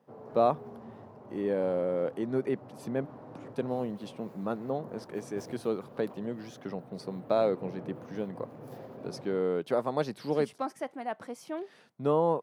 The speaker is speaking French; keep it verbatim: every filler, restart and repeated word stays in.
pas et, euh, et, no- et c'est même plus tellement une question de maintenant. Est-ce que, est-ce que ça aurait pas été mieux que juste que j'en consomme pas euh, quand j'étais plus jeune, quoi. Parce que tu vois, enfin moi j'ai toujours Parce que été. Tu penses que ça te met la pression ? Non,